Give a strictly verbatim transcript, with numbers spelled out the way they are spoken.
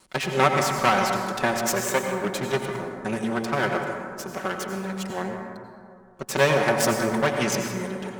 I should not be surprised if the tasks I set you were too difficult, and that you were tired of them, said the herdsman next morning. But today I have something quite easy for you to do.